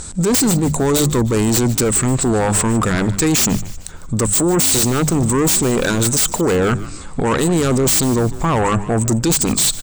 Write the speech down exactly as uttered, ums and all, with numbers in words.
This is because it obeys a different law from gravitation. The force is not inversely as the square or any other single power of the distance,